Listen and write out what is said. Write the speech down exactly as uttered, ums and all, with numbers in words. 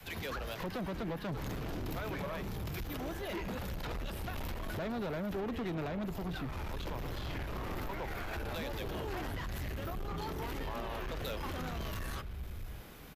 드릴게요 그러면. 거점 거점 거점. 라인 보자 라인. 이게 뭐지? 라인 먼저 라인 먼저 오른쪽에 있는 라인 먼저 포커싱. 잠시만. 한번 못하겠네 이거. 아 떴어요.